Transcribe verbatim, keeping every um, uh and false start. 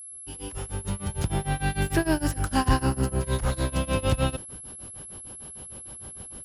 through the clouds.